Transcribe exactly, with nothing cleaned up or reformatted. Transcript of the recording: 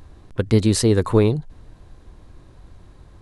But did you see the Queen?